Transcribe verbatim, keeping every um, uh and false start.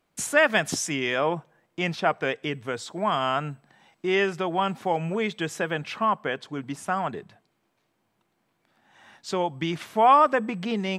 Seventh seal in chapter eight, verse one, is the one from which the seven trumpets will be sounded. So before the beginning